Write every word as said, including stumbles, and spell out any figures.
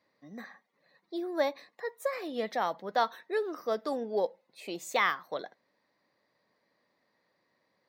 呢，因为他再也找不到任何动物去吓唬了。